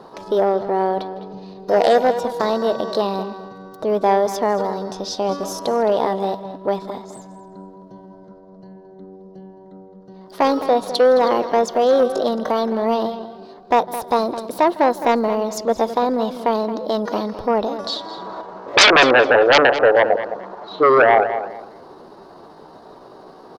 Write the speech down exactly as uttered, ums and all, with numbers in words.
the old road. We're able to find it again through those who are willing to share the story of it with us. Francis Drouillard was raised in Grand Marais, but spent several summers with a family friend in Grand Portage. My mom was a wonderful woman. She, uh,